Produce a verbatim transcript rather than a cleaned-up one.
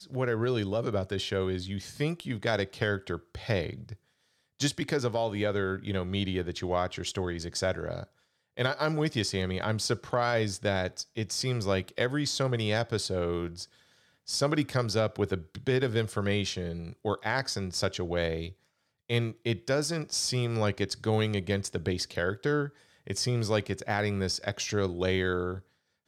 what I really love about this show is you think you've got a character pegged just because of all the other, you know, media that you watch or stories, et cetera. And I, I'm with you, Sammy. I'm surprised that it seems like every so many episodes, somebody comes up with a bit of information or acts in such a way, and it doesn't seem like it's going against the base character. It seems like it's adding this extra layer